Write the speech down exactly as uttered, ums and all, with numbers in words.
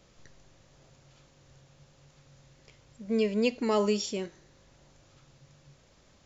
дневник малыхи